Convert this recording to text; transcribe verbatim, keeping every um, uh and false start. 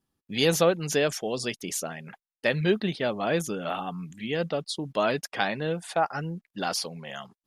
Wir sollten sehr vorsichtig sein, denn möglicherweise haben wir dazu bald keine Veranlassung mehr.